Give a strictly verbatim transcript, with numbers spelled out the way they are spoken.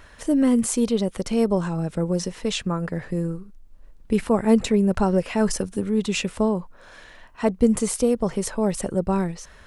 The man seated at the table, however, was a fishmonger who, before entering the public house of the Rue de Chaffaut, had been to stable his horse at Le Bar's.